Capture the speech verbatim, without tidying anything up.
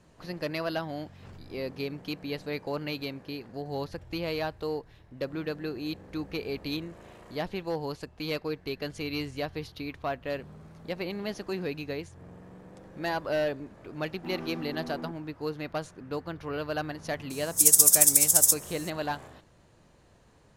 Unboxing करने वाला हूँ गेम की, पी एस फोर एक और नई गेम की। वो हो सकती है या तो डब्ल्यू डब्ल्यू ई टू के एटीन, या फिर वो हो सकती है कोई टेकन सीरीज़, या फिर स्ट्रीट फाइटर, या फिर इनमें से कोई होगी गाइस। मैं अब मल्टीप्लेयर गेम लेना चाहता हूँ बिकॉज मेरे पास दो कंट्रोलर वाला मैंने सेट लिया था पी एस फोर का, एंड मेरे साथ कोई खेलने वाला